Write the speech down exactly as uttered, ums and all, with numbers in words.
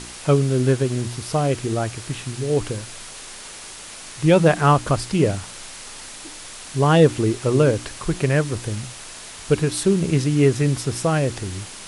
only living in society like a fish in water. The other Alcostia, lively, alert, quick in everything, but as soon as he is in society,